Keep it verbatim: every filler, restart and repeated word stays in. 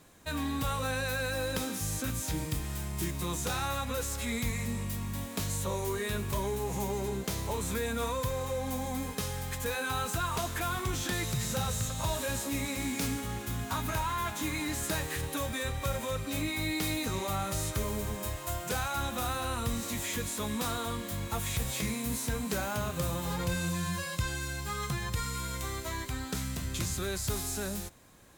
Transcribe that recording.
Malé srdci, tyto záblesky jsou jen pouhou ozvěnou, která za okamžik zas odezní a vrátí se k tobě prvotní láskou. Dávám ti vše, co mám a vše, čím jsem dával ti své srdce.